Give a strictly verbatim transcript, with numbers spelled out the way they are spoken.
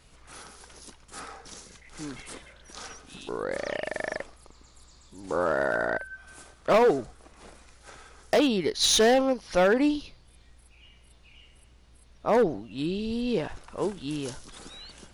Bruh. Bruh. Oh! Eight at seven thirty? Oh yeah. Oh yeah.